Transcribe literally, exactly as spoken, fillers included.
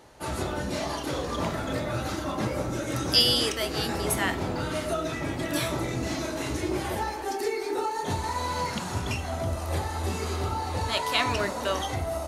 Hey, the Yankees hat. That camera work though.